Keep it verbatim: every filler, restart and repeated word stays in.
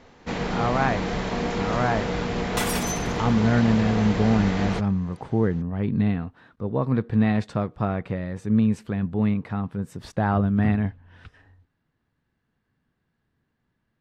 All right. All right. I'm learning as I'm going, as I'm recording right now. But welcome to Panache Talk Podcast. It means flamboyant confidence of style and manner.